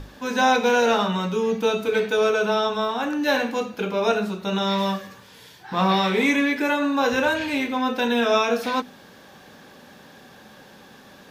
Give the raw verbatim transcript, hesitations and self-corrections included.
उजागर राम दूत अतुलित बलधामा अंजन पुत्र पवन सुत नामा महावीर विक्रम बजरंगी कुमत निवार समत